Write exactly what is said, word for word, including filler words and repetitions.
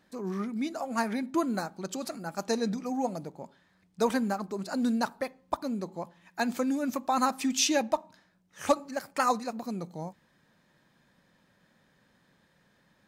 min ong hai rin tun nak la cho chak nak ka tele du lo ruang ado ko dawlen nak to an nun nak pek pakan do ko an fanu an fa pan ha future bak hlot lak cloud lak bakan do ko